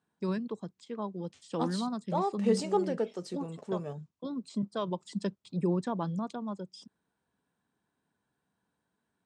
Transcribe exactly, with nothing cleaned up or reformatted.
여행도 같이 가고 와 진짜 아 얼마나 진짜? 배신감 재밌었는지. 들겠다 어 지금 진짜 그러면. 어 진짜 막 진짜 기 여자 만나자마자 진